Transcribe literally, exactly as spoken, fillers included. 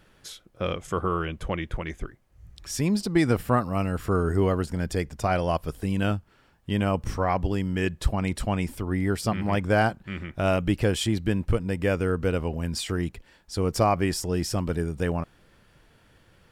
uh, for her in twenty twenty-three. Seems to be the front runner for whoever's going to take the title off Athena, you know, probably mid twenty twenty-three or something mm-hmm. like that, mm-hmm. uh, because she's been putting together a bit of a win streak. So it's obviously somebody that they want to